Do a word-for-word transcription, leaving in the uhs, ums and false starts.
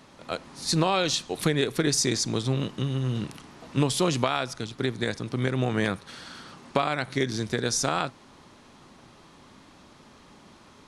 Se nós oferecêssemos um, um, noções básicas de previdência no primeiro momento para aqueles interessados,